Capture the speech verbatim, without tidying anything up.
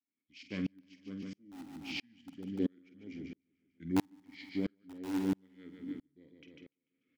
The Spaniards sprang forward and seized the gunboat's muzzle in order to strike Raoul on the head with the butt.